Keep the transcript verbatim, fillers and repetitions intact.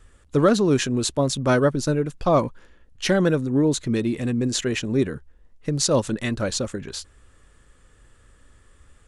The resolution was sponsored by Representative Poe, chairman of the Rules Committee and administration leader, himself an anti-suffragist.